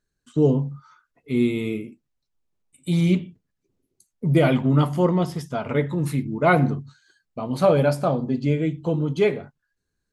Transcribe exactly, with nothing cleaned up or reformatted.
Suo, eh, y de alguna forma se está reconfigurando. Vamos a ver hasta dónde llega y cómo llega.